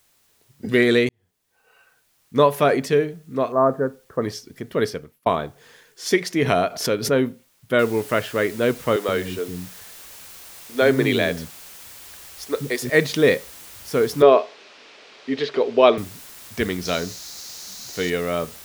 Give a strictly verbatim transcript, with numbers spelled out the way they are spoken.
Really? Not thirty-two? Not larger? twenty, twenty-seven, fine. sixty hertz, so there's no variable refresh rate, no ProMotion, no mini L E D. It's, not, it's edge lit, so it's not. You just got one dimming zone for your uh,